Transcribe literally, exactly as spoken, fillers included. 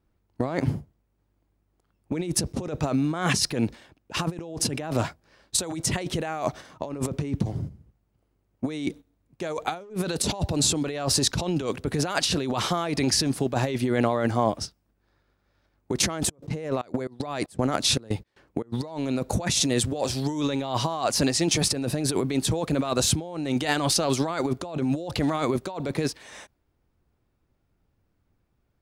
right? We need to put up a mask and have it all together. So we take it out on other people. We go over the top on somebody else's conduct because actually we're hiding sinful behavior in our own hearts. We're trying to appear like we're right when actually we're wrong. And the question is, what's ruling our hearts? And it's interesting, the things that we've been talking about this morning, getting ourselves right with God and walking right with God, because